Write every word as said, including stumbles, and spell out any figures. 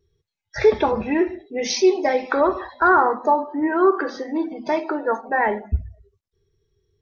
Très tendu, le Shindaiko a un temps plus haut que celui du taiko normal.